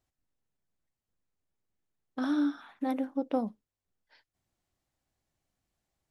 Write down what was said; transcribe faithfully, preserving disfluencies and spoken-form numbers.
ああ、なるほど。